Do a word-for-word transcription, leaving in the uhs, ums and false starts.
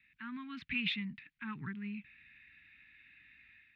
Alma was patient, outwardly.